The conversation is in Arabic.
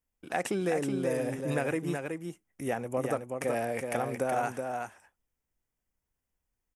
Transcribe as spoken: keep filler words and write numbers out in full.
الاكل ال- المغربي المغربي يعني برضك يعني برضك آه، الكلام ده الكلام ده